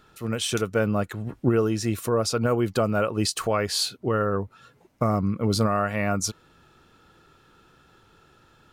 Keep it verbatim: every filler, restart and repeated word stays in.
when it should have been like real easy for us. I know we've done that at least twice where um, it was in our hands.